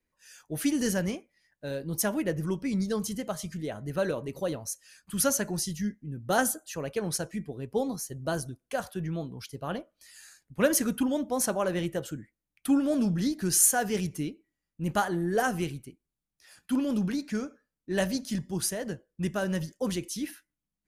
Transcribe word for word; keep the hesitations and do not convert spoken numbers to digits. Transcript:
Au fil des années, euh, notre cerveau il a développé une identité particulière, des valeurs, des croyances. Tout ça, ça constitue une base sur laquelle on s'appuie pour répondre, cette base de carte du monde dont je t'ai parlé. Le problème, c'est que tout le monde pense avoir la vérité absolue. Tout le monde oublie que sa vérité n'est pas la vérité. Tout le monde oublie que l'avis qu'il possède n'est pas un avis objectif,